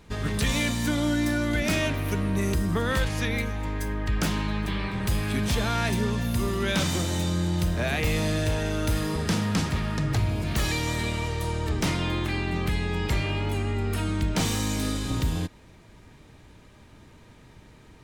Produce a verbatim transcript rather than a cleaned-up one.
Redeemed through your infinite mercy, your child forever I am.